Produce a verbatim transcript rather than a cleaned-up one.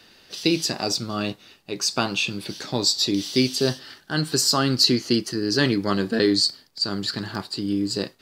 theta as my expansion for cos two theta, and for sine two theta there's only one of those, so I'm just going to have to use it